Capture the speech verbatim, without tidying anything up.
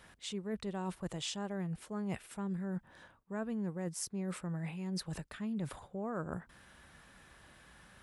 She ripped it off with a shudder and flung it from her, rubbing the red smear from her hands with a kind of horror.